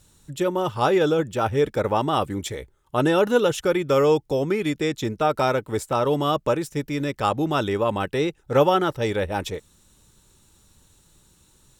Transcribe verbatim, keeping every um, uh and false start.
રાજ્યમાં high alert જાહેર કરવામાં આવ્યું છે અને અર્ધલશ્કરી દળો કોમી રીતે ચિંતાકારક વિસ્તારોમાં પરિસ્થિતિને કાબૂમાં લેવા માટે રવાના થઈ રહ્યાં છે.